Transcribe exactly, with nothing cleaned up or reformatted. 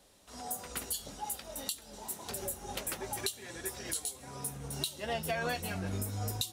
Yeneen cay weet ñam de